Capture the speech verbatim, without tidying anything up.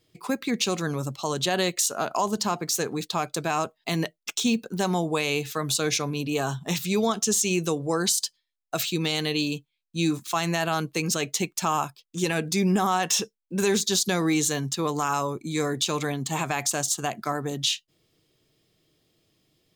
Equip your children with apologetics, uh, all the topics that we've talked about, and keep them away from social media. If you want to see the worst of humanity, you find that on things like TikTok. You know, do not, there's just no reason to allow your children to have access to that garbage.